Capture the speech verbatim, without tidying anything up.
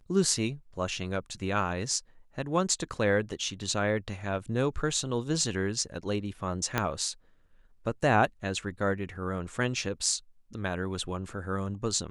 Lucy, blushing up to the eyes, had once declared that she desired to have no personal visitors at Lady Fawn's house, but that, as regarded her own friendships, the matter was one for her own bosom.